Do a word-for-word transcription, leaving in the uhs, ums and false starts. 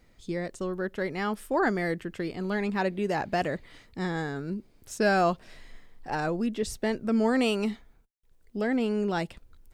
here at Silver Birch right now for a marriage retreat and learning how to do that better. Um, so uh, we just spent the morning learning like